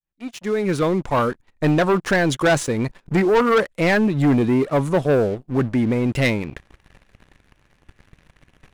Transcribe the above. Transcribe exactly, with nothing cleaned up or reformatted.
each doing his own part and never transgressing, the order and unity of the whole would be maintained.